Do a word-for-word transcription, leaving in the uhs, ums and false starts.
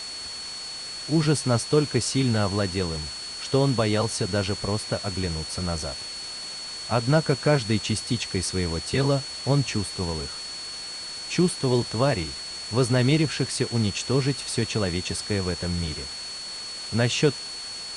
Ужас настолько сильно овладел им, что он боялся даже просто оглянуться назад. Однако каждой частичкой своего тела он чувствовал их. Чувствовал тварей, вознамерившихся уничтожить все человеческое в этом мире. Насчет